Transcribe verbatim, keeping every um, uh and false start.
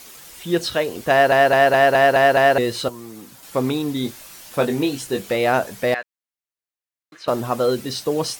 fire tre, der er der, der, der, der, der, der, der, som formentlig for det meste bærer, bærer sådan har været det store